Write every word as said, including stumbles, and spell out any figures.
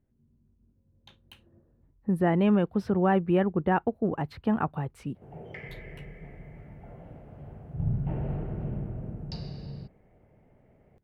Zane mai kusurwa biyar guda uku a cikin akwati.